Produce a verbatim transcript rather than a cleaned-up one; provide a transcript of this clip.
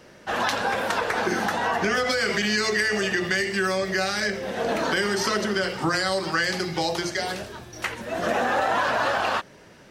You ever play a video game where you can make your own guy? They always start you with that brown random ball. This guy.